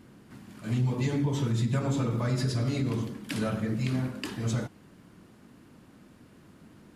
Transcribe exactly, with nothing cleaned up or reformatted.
Al mismo tiempo, solicitamos a los países amigos de la Argentina que nos acompañen